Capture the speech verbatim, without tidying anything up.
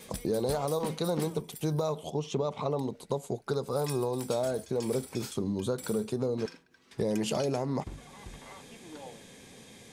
يعني هي حلاوه كده ان انت بتبتدي بقى تخش بقى في حاله من التدفق كده، فاهم؟ اللي هو انت قاعد كده مركز في المذاكره كده، يعني مش عايل هم